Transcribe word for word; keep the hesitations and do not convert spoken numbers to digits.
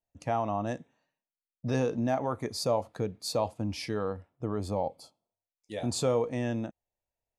count on it. The network itself could self-insure the result. Yeah. And so in